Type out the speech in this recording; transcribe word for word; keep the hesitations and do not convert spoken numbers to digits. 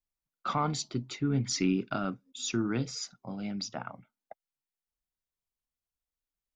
Constituency of Souris-Lansdowne.